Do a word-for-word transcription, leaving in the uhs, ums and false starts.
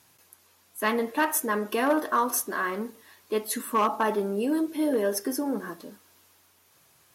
Seinen Platz nahm Gerald Alston ein, der zuvor bei den New Imperials gesungen hatte.